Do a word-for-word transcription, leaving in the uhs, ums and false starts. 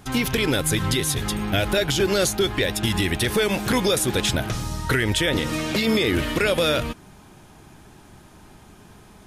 и в тринадцать десять, а также на сто пять и девять эф эм круглосуточно. Крымчане имеют право...